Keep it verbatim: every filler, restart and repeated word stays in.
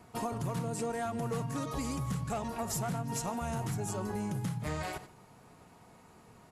كل كل زوريا ملوك بي كم أف سلام سمايات زمبي